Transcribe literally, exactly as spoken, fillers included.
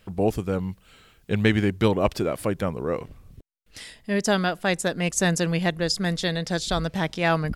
for both of them, and maybe they build up to that fight down the road. And we're talking about fights that make sense, and we had just mentioned and touched on the Pacquiao